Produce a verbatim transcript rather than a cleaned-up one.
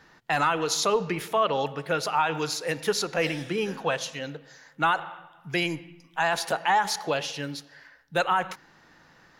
And I was so befuddled because I was anticipating being questioned, not being asked to ask questions, that I